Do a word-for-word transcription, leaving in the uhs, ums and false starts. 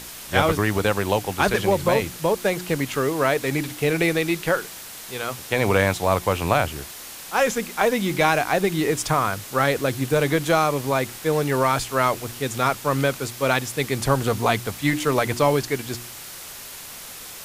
You have to agree with every local decision I think, well, he's both, made. Both things can be true, right? They needed Kennedy and they need Kurt. You know, Kenny would have answered a lot of questions last year. I just think I think you got it. I think you, it's time, right? Like you've done a good job of like filling your roster out with kids not from Memphis, but I just think in terms of like the future, like it's always good to just